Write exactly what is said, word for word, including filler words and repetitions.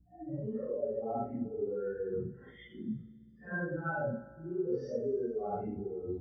I think like a lot of people were kind of not, maybe accepted as a lot of people were